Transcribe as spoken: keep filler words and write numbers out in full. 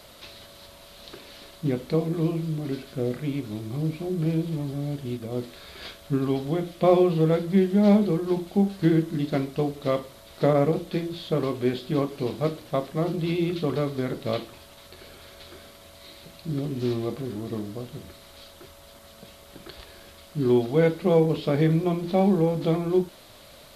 Y a todos los mares que arriban a esa mesma claridad, lo buen pausa la guillado, lo coquet li cantó cap, carotessa lo bestiotto, hat aplandiso la verdad. No, no la prego, lo vuestro sa him non taulo dan lo